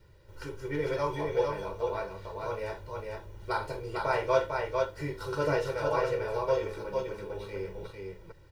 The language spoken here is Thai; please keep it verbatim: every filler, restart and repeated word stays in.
คือคือพี่เมย์ไม่ต้องพี่เมย์ไม่ต้องขอโทษนะแต่ว่าตอนเนี้ยตอนเนี้ยหลังจากนี้ไปก็ไปก็คือเข้าใจใช่ไหมเข้าใจใช่ไหมว่าต้นอยู่ต้นอยู่โอเคโอเค